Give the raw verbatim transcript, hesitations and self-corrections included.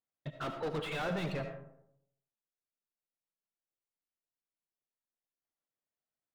आपको कुछ याद है क्या?